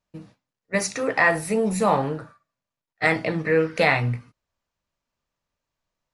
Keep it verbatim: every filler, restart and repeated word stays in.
restored as Xingzong and Emperor Kang.